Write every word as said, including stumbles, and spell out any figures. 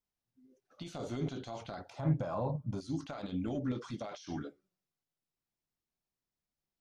Die verwöhnte Tochter Campbell besuchte eine noble Privatschule.